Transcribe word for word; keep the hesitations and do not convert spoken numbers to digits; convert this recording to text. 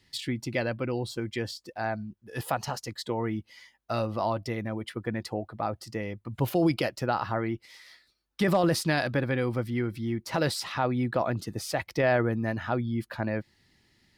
history together, but also just um, a fantastic story of our Dana, which we're going to talk about today. But before we get to that, Harry, give our listener a bit of an overview of you. Tell us how you got into the sector and then how you've kind of